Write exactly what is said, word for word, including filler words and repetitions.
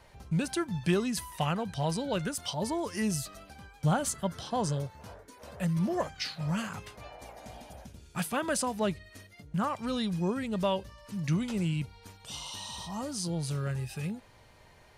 Mister Billy's final puzzle, like this puzzle is less a puzzle and more a trap. I find myself like not really worrying about doing any puzzles or anything.